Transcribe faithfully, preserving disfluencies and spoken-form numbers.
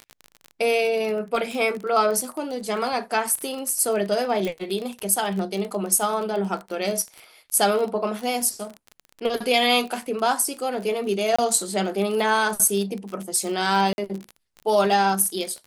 Eh, por ejemplo, a veces cuando llaman a castings, sobre todo de bailarines, que sabes, no tienen como esa onda, los actores saben un poco más de eso. No tienen casting básico, no tienen videos, o sea, no tienen nada así tipo profesional, polas y eso.